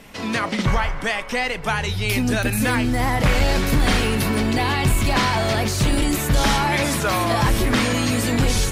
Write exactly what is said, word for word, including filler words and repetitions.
Now be right back at it by the end of the night. That airplanes in the night sky like shooting stars. I can really use a wish.